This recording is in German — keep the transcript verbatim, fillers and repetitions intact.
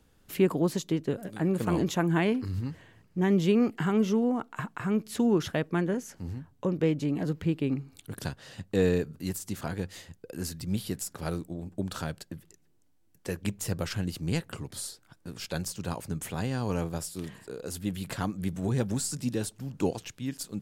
Vier große Städte, angefangen genau. in Shanghai, mhm. Nanjing, Hangzhou, Hangzhou schreibt man das, mhm. und Beijing, also Peking. Ja, klar. Äh, jetzt die Frage, also die mich jetzt gerade um, umtreibt, da gibt es ja wahrscheinlich mehr Clubs. Standst du da auf einem Flyer oder was du, also wie, wie kam, wie, woher wusste die, dass du dort spielst und